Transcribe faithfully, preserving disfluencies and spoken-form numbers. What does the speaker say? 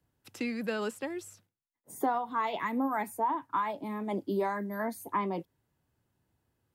to the listeners? So, hi, I'm Marissa. I am an E R nurse. I'm a